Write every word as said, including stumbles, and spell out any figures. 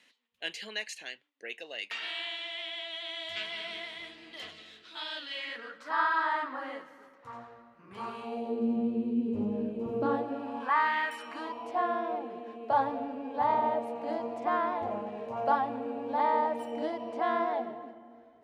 Until next time, break a leg. A little time with me. Fun, laughs, good time. Fun, laughs, good time. Fun, laughs, good time.